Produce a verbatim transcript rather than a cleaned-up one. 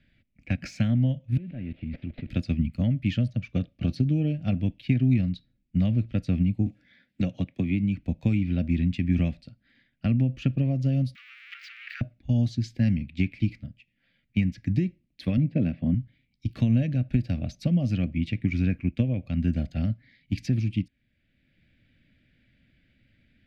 Tak samo wydajecie instrukcje pracownikom, pisząc na przykład procedury albo kierując nowych pracowników do odpowiednich pokoi w labiryncie biurowca, albo przeprowadzając pracownika po systemie, gdzie kliknąć. Więc gdy dzwoni telefon i kolega pyta was, co ma zrobić, jak już zrekrutował kandydata i chce wrzucić